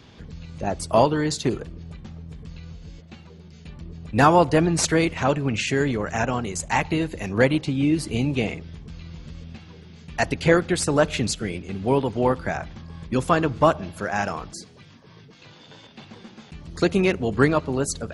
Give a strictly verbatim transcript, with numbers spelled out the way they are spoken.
That's all there is to it. Now I'll demonstrate how to ensure your add-on is active and ready to use in-game. At the character selection screen in World of Warcraft, you'll find a button for add-ons. Clicking it will bring up a list of